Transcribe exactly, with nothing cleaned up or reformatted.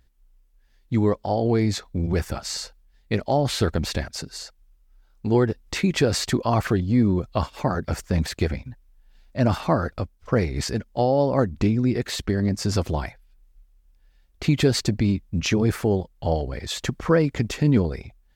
You are always with us in all circumstances. Lord, teach us to offer you a heart of thanksgiving and a heart of praise in all our daily experiences of life. Teach us to be joyful always, to pray continually,